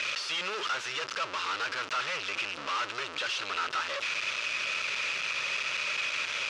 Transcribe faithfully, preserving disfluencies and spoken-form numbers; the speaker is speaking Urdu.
سینو اذیت کا بہانہ کرتا ہے لیکن بعد میں جشن مناتا ہے۔